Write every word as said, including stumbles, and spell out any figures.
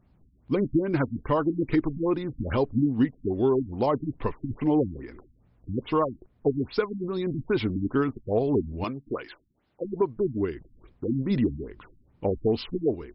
LinkedIn has the targeting capabilities to help you reach the world's largest professional audience. That's right, over seventy million decision makers all in one place. All the big wigs, the medium wigs, also small wigs,